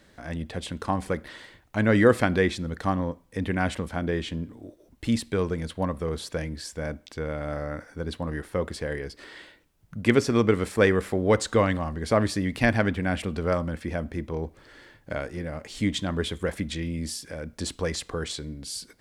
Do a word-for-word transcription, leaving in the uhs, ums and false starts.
And you touched on conflict. I know your foundation, the McConnell International Foundation, peace building is one of those things that uh, that is one of your focus areas. Give us a little bit of a flavor for what's going on, because obviously you can't have international development if you have people, uh, you know, huge numbers of refugees, uh, displaced persons,